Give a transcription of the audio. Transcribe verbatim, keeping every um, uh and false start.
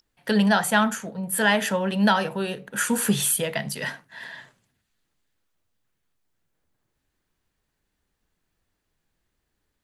跟领导相处，你自来熟，领导也会舒服一些，感觉。